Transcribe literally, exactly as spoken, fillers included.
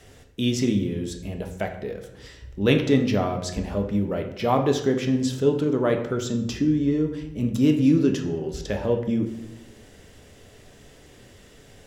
easy to use, and effective. LinkedIn Jobs can help you write job descriptions, filter the right person to you, and give you the tools to help you